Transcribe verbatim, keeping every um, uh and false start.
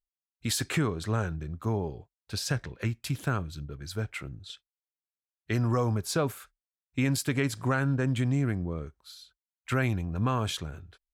He secures land in Gaul to settle eighty thousand of his veterans. In Rome itself, he instigates grand engineering works, draining the marshland